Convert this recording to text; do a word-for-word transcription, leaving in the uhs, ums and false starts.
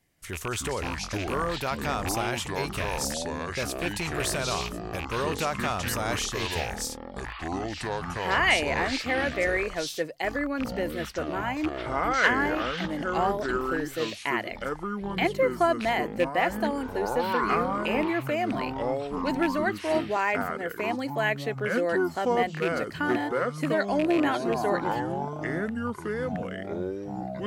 Your first order at burrow.com slash ACAST. That's fifteen percent off at burrow.com slash ACAST. Hi, I'm Tara Berry, host of Everyone's Business But Mine. Hi, I am an all-inclusive addict. Enter Club Med, the best all-inclusive for you and your family. With resorts worldwide, from their family flagship resort, Club Med Punta Cana, to their only mountain resort in and your family.